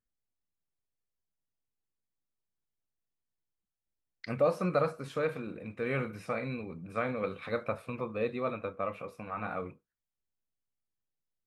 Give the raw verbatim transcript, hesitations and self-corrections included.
انت اصلا درست شويه في الانتريور ديزاين والديزاين والحاجات بتاعت الفنون التطبيقيه دي، ولا انت ما بتعرفش اصلا عنها قوي؟